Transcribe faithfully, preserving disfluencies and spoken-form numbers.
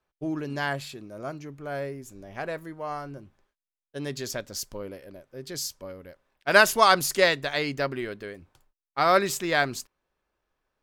Hall and Nash and the Lundgren plays, and they had everyone, and then they just had to spoil it, innit? They just spoiled it. And that's what I'm scared that A E W are doing. I honestly am.